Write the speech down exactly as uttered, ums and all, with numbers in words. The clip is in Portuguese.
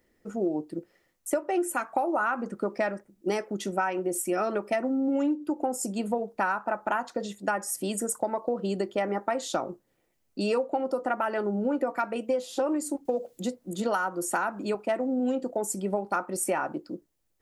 o outro. Se eu pensar qual hábito que eu quero, né, cultivar ainda esse ano, eu quero muito conseguir voltar para a prática de atividades físicas como a corrida, que é a minha paixão. E eu, como estou trabalhando muito, eu acabei deixando isso um pouco de, de lado, sabe? E eu quero muito conseguir voltar para esse hábito.